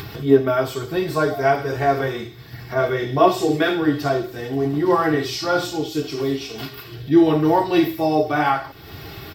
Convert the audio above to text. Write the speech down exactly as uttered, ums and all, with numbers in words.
E M S or things like that that have a have a muscle memory type thing. When you are in a stressful situation, you will normally fall back